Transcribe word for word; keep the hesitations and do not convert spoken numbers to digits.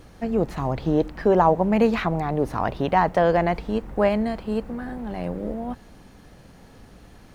ก็หยุดเสาร์อาทิตย์คือเราก็ไม่ได้ทำงานหยุดเสาร์อาทิตย์อะเจอกันอาทิตย์เว้นอาทิตย์มั่งอะไรโว้